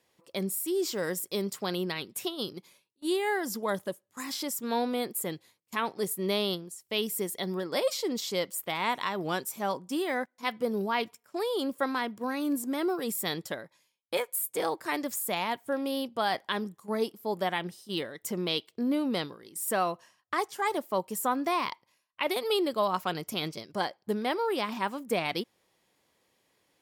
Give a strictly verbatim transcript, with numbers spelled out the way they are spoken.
and seizures in twenty nineteen. Years worth of precious moments and countless names, faces, and relationships that I once held dear have been wiped clean from my brain's memory center. It's still kind of sad for me, but I'm grateful that I'm here to make new memories. So I try to focus on that. I didn't mean to go off on a tangent, but the memory I have of Daddy